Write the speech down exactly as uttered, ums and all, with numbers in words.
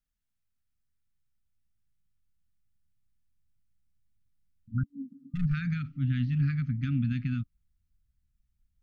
عايزين حاجة مش عايزين حاجة في الجنب ده كده.